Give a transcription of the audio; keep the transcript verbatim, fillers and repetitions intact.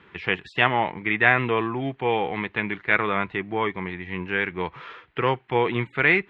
Cioè, stiamo gridando al lupo o mettendo il carro davanti ai buoi, come si dice in gergo, troppo in fretta.